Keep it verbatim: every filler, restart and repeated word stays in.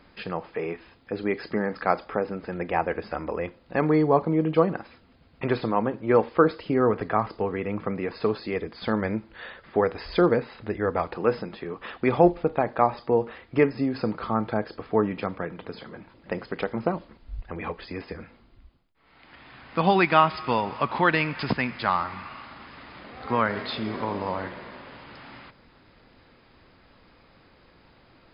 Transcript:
faith as we experience God's presence in the gathered assembly, and we welcome you to join us. In just a moment, you'll first hear with a gospel reading from the associated sermon for the service that you're about to listen to. We hope that that gospel gives you some context before you jump right into the sermon. Thanks for checking us out, and we hope to see you soon. The Holy Gospel according to Saint John. Glory to you, O Lord.